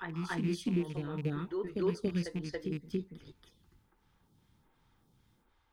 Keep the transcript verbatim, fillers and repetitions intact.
à l'issue de son mandat, d'autres responsabilités publiques.